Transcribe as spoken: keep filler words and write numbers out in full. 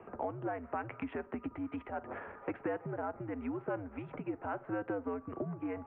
Online-Bankgeschäfte getätigt hat. Experten raten den Usern, wichtige Passwörter sollten umgehend